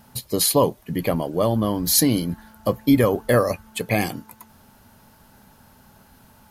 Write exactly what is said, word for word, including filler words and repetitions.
caused the slope to become a well-known scene of Edo-era Japan.